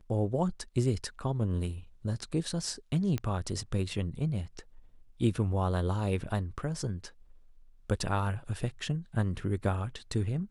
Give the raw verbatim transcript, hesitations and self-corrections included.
or what is it commonly that gives us any participation in it, even while alive and present, but our affection and regard to him?